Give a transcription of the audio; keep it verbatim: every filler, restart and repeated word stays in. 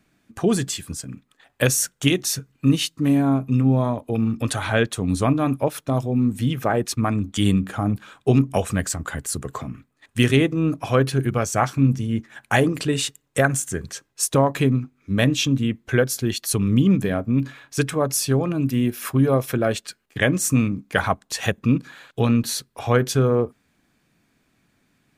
positiven Sinn. Es geht nicht mehr nur um Unterhaltung, sondern oft darum, wie weit man gehen kann, um Aufmerksamkeit zu bekommen. Wir reden heute über Sachen, die eigentlich ernst sind. Stalking, Menschen, die plötzlich zum Meme werden, Situationen, die früher vielleicht Grenzen gehabt hätten und heute